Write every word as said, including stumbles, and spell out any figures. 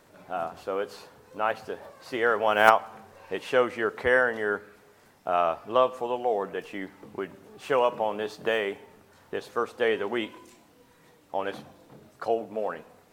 Uh, so it's nice to see everyone out. It shows your care and your uh, love for the Lord that you would show up on this day, this first day of the week, on this cold morning.